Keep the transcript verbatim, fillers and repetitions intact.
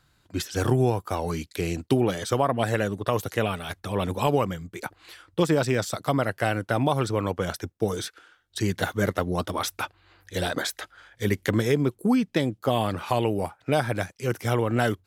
mistä se ruoka oikein tulee. Se on varmaan heille niin taustakelana, että ollaan niin avoimempia. Tosiasiassa kamera käännetään mahdollisimman nopeasti pois siitä verta vuotavasta eläimestä. Eli me emme kuitenkaan halua nähdä, eivätkä halua näyttää